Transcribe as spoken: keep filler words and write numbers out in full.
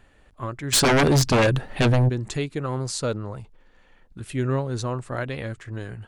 Aunt Drusilla is dead, having been taken almost suddenly. The funeral is on Friday afternoon.